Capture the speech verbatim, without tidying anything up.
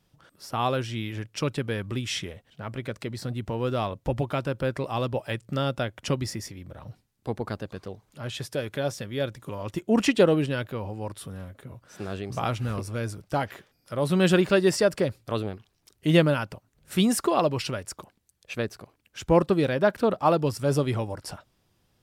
záleží, že čo tebe je bližšie. Napríklad, keby som ti povedal Popocatépetl alebo Etna, tak čo by si si vybral? Popocatépetl. A ešte si to aj krásne vyartikuloval. Ty určite robíš nejakého hovorcu, nejakého Snažím vážneho sa. zväzu. Tak, rozumieš rýchlej desiatke? Rozumiem. Ideme na to. Fínsko alebo Švédsko? Švédsko. Športový redaktor alebo zväzový hovorca?